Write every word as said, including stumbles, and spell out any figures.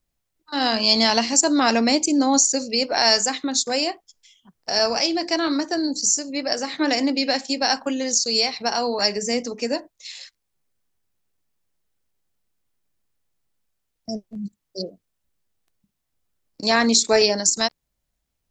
آه، يعني على حسب معلوماتي ان هو الصيف بيبقى زحمة شوية. آه، واي مكان عامة في الصيف بيبقى زحمة لان بيبقى فيه بقى كل السياح بقى واجازات وكده. يعني شوية انا سمعت.